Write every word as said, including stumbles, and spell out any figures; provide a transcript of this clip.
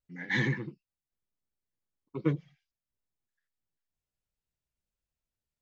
ね。